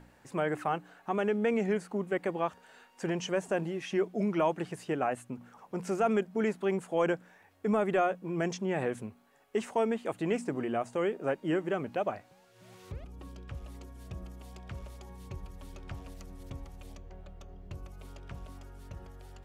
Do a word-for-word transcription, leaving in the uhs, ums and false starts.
Ist mal gefahren, haben eine Menge Hilfsgut weggebracht zu den Schwestern, die schier Unglaubliches hier leisten. Und zusammen mit Bullis bringen Freude immer wieder Menschen hier helfen. Ich freue mich auf die nächste Bully Love Story. Seid ihr wieder mit dabei?